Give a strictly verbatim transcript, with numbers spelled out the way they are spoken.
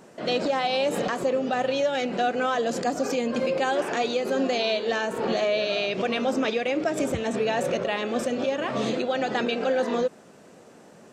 La estrategia es hacer un barrido en torno a los casos identificados. Ahí es donde las, eh, ponemos mayor énfasis en las brigadas que traemos en tierra y bueno, también con los módulos.